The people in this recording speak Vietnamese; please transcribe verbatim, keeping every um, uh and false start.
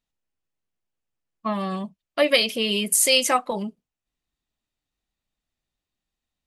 Ờ. Ôi vậy thì suy cho cùng